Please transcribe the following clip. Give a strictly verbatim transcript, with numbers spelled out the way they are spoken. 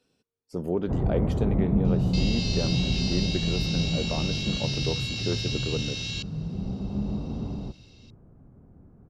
So wurde die eigenständige Hierarchie der im Entstehen begriffenen albanischen orthodoxen Kirche begründet.